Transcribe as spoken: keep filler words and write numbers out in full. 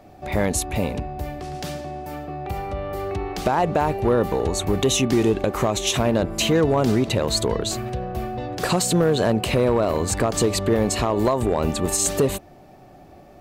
Parents' pain. Bad back wearables were distributed across China Tier one retail stores. Customers and K O Ls got to experience how loved ones with stiff